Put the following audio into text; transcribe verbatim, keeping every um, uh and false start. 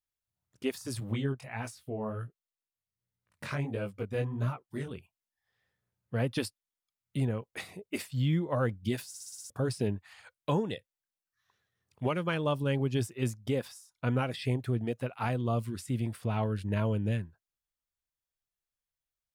Gifts is weird to ask for, kind of, but then not really, right? Just, you know, if you are a gifts person, own it. One of my love languages is gifts. I'm not ashamed to admit that I love receiving flowers now and then.